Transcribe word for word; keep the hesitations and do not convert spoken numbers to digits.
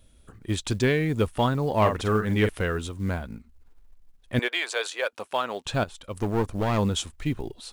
is today the final arbiter in the affairs of men, and it is as yet the final test of the worthwhileness of peoples.